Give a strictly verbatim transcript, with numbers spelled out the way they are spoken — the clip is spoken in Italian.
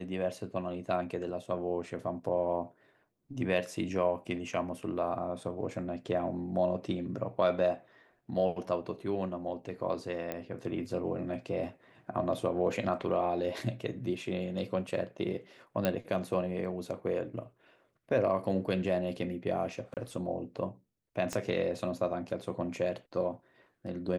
diverse tonalità anche della sua voce, fa un po' diversi giochi, diciamo, sulla sua voce, non è che ha un monotimbro. Poi, beh, molta autotune, molte cose che utilizza lui, non è che ha una sua voce naturale che dici nei concerti o nelle canzoni che usa quello. Però comunque in genere che mi piace, apprezzo molto. Pensa che sono stato anche al suo concerto nel